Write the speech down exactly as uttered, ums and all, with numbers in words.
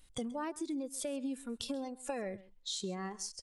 Then why didn't it save you from killing Ferd? She asked.